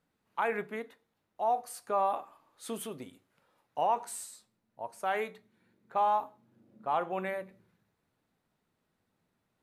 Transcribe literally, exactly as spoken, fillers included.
I repeat, ox ka susudi. Ox, oxide, ka, carbonate,